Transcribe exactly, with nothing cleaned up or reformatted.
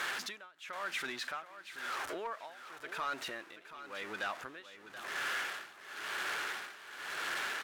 Do not charge for these copies or alter the content in any way without permission.